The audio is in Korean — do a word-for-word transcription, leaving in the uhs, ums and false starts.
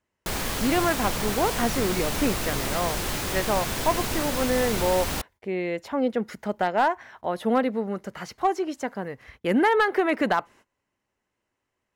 이름을 바꾸고 다시 우리 옆에 있잖아요. 그래서 허벅지 부분은 뭐 그 청이 좀 붙었다가 어, 종아리 부분부터 다시 퍼지기 시작하는 옛날만큼의 그 납